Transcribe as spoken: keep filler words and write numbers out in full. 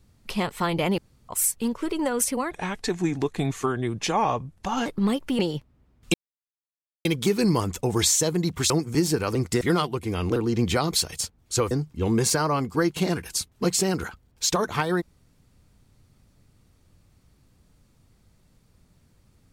Can't find anyone else, including those who aren't actively looking for a new job, but might be me. In a given month, over seventy percent don't visit a LinkedIn. You're not looking on leading job sites. So then you'll miss out on great candidates like Sandra. Start hiring.